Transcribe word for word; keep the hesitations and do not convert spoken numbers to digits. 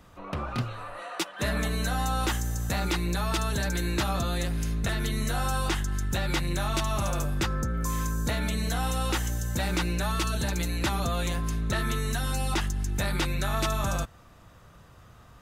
Let me know, let me know, let me know, yeah. Let me know, let me know. Let me know, let me know, let me know, yeah. Let me know, let me know.